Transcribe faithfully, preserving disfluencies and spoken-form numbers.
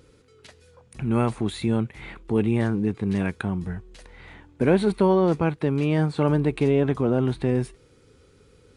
nueva fusión podrían detener a Cumber. Pero eso es todo de parte mía. Solamente quería recordarle a ustedes